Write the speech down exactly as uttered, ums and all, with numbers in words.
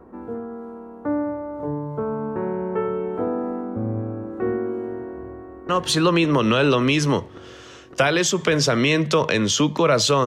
No, pues es lo mismo, no es lo mismo. Tal es su pensamiento en su corazón